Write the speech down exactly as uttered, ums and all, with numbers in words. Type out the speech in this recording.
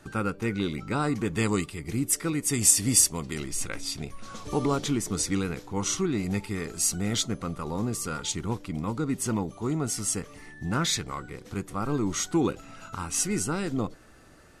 Tada teglili gajbe, devojke grickalice i svi smo bili srećni. Oblačili smo svilene košulje i neke smešne pantalone sa širokim nogavicama u kojima su se naše noge pretvarale u štule, a svi zajedno